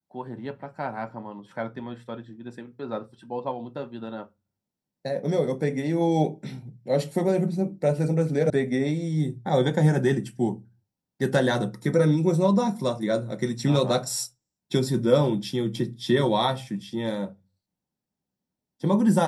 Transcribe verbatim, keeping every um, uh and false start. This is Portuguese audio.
Correria pra caraca, mano. Os caras têm uma história de vida sempre pesada. O futebol salva muita vida, né? É, meu, eu peguei o. Eu acho que foi quando ele foi pra seleção brasileira. Peguei. Ah, eu vi a carreira dele, tipo, detalhada. Porque pra mim começou no Audax lá, tá ligado? Aquele time do Aham. Audax tinha o Sidão, tinha o Tietê, eu acho, tinha. Tinha uma gurizada